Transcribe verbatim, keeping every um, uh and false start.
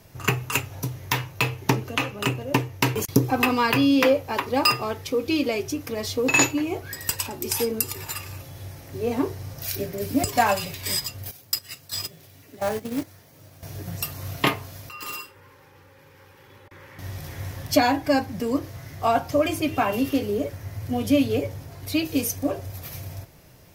अब हमारी ये अदरक और छोटी इलायची क्रश हो चुकी है। अब इसे ये हम ये दूध में डाल देते हैं। डाल दिए। चार कप दूध और थोड़ी सी पानी के लिए मुझे ये थ्री टीस्पून